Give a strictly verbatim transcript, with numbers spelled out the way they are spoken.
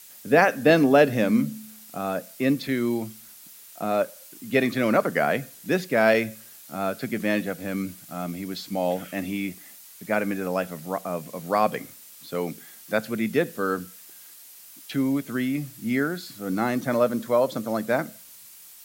That then led him uh, into uh, getting to know another guy. This guy uh, took advantage of him. Um, he was small, and he got him into the life of, of, of robbing. So that's what he did for two, three years, so nine, ten, eleven, twelve, something like that.